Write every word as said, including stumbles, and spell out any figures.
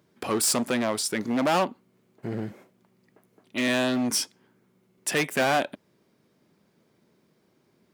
post something I was thinking about mm-hmm. and take that